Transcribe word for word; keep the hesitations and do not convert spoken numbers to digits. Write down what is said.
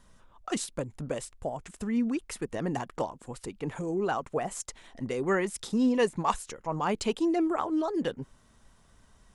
I spent the best part of three weeks with them in that god-forsaken hole out west, and they were as keen as mustard on my taking them round London.